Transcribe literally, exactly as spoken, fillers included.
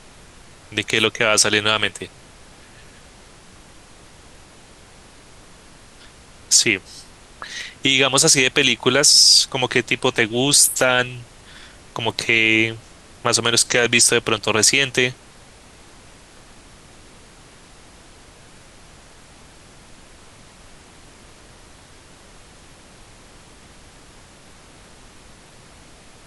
¿De qué es lo que va a salir nuevamente? Sí. Y digamos así de películas, como qué tipo te gustan, como que más o menos qué has visto de pronto reciente.